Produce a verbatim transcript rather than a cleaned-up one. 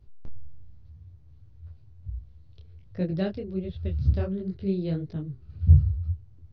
когда ты будешь представлен клиентам